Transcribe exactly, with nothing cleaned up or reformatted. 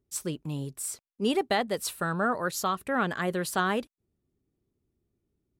sleep needs. Need a bed that's firmer or softer on either side?